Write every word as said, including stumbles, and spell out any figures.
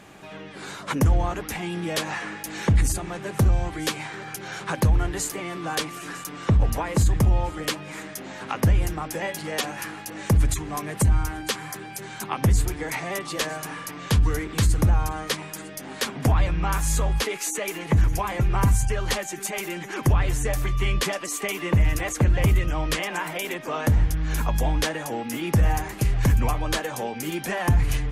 I know all the pain, yeah, and some of the glory. I don't understand life, or why it's so boring. I lay in my bed, yeah, for too long at times. I miss where your head, yeah, where it used to lie. Why am I so fixated? Why am I still hesitating? Why is everything devastating and escalating? Oh man, I hate it, but I won't let it hold me back. No, I won't let it hold me back.